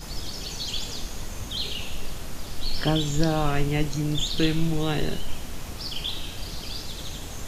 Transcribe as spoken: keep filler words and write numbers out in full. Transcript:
Казань, одиннадцатое мая.